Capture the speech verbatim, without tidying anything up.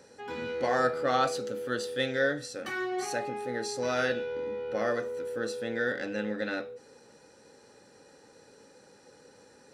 bar across with the first finger, so second finger slide, bar with the first finger, and then we're gonna